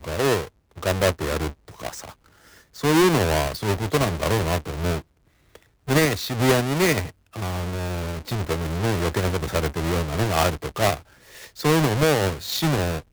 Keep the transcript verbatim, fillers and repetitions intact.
かを頑張ってやるとかさ、そういうのはそういうことなんだろうなと思う。でね、渋谷にね、あの、チンポにね、余計なことされてるようなのがあるとか、そういうのも市の